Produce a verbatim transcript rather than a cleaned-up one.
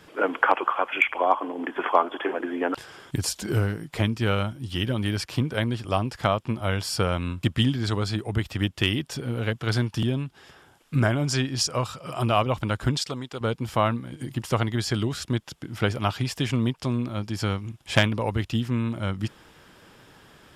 ähm, kartografische Sprachen, um diese Fragen zu thematisieren. Jetzt äh, kennt ja jeder und jedes Kind eigentlich Landkarten als ähm, Gebilde, die sowas wie Objektivität äh, repräsentieren. Meinen Sie, ist auch an der Arbeit, auch wenn da Künstler mitarbeiten, vor allem, gibt es auch eine gewisse Lust mit vielleicht anarchistischen Mitteln, äh, dieser scheinbar objektiven äh,